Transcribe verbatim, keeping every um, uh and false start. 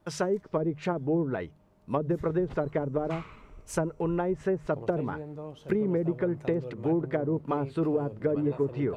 व्यावसायिक परीक्षा बोर्डलाई मध्य प्रदेश सरकारद्वारा सन् उन्नाइस सय सत्तरमा प्री मेडिकल टेस्ट बोर्डका रूपमा सुरुवात गरिएको थियो।